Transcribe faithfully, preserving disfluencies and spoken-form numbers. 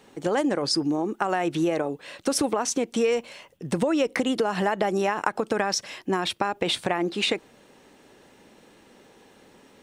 Len rozumom, ale aj vierou. To sú vlastne tie dvoje krídla hľadania, ako to raz náš pápež František